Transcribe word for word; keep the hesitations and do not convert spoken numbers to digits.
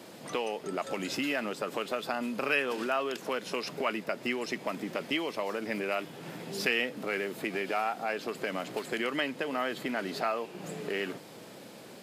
La policía, nuestras fuerzas han redoblado esfuerzos cualitativos y cuantitativos. Ahora el general se referirá a esos temas. Posteriormente, una vez finalizado el